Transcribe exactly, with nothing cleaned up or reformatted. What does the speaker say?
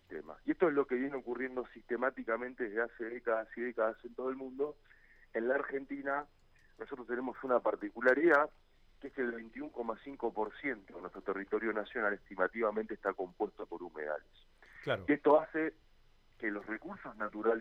sistema. Y esto es lo que viene ocurriendo sistemáticamente desde hace décadas y décadas en todo el mundo. En la Argentina nosotros tenemos una particularidad, que es que el veintiuno coma cinco por ciento de nuestro territorio nacional estimativamente está compuesto por humedales. Claro. Y esto hace que los recursos naturales